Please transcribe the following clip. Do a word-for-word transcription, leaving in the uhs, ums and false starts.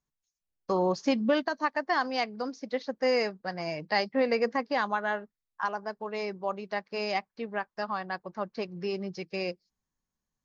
তো সিট বেল্টটা থাকাতে আমি একদম সিটের সাথে মানে টাইট হয়ে লেগে থাকি। আমার আর আলাদা করে বডিটাকে অ্যাক্টিভ রাখতে হয় না, কোথাও ঠেক দিয়ে নিজেকে